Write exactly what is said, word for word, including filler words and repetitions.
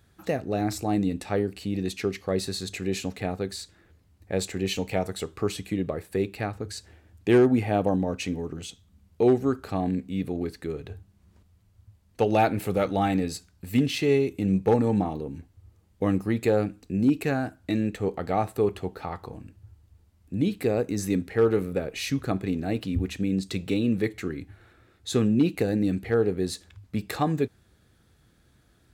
That last line, the entire key to this church crisis is traditional Catholics, as traditional Catholics are persecuted by fake Catholics. There we have our marching orders. Overcome evil with good. The Latin for that line is vince in bono malum, or in Greek, nika en to agatho to kakon. Nika is the imperative of that shoe company Nike, which means to gain victory. So nika in the imperative is become victorious.